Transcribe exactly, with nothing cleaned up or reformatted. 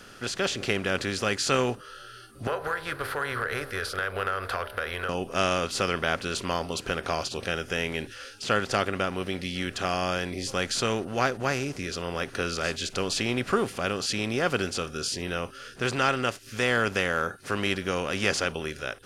discussion came down to. He's like, so what were you before you were atheist? And I went on and talked about, you know, uh, Southern Baptist, mom was Pentecostal kind of thing, and started talking about moving to Utah. And he's like, so why why atheism? I'm like, because I just don't see any proof. I don't see any evidence of this. You know, there's not enough there there for me to go, uh, yes, I believe that.